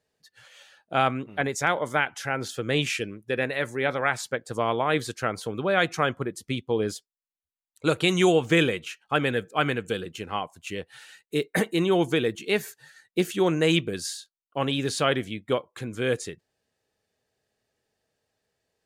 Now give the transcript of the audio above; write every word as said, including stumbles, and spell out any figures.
Um, mm. And it's out of that transformation that then every other aspect of our lives are transformed. The way I try and put it to people is, look, in your village, I'm in a I'm in a village in Hertfordshire. It, in your village, if if your neighbours on either side of you got converted,